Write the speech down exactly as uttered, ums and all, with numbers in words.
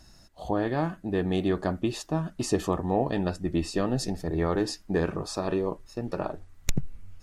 Juega de mediocampista y se formó en las divisiones inferiores de Rosario Central.